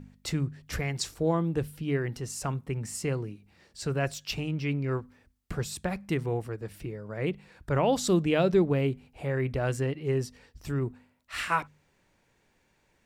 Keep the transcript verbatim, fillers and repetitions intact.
to transform the fear into something silly. So that's changing your perspective over the fear, right? But also the other way Harry does it is through happy